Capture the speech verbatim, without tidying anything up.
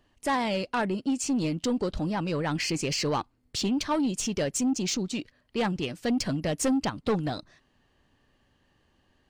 在二零一七年，中国同样没有让世界失望，频超预期的经济数据，亮点纷呈的增长动能。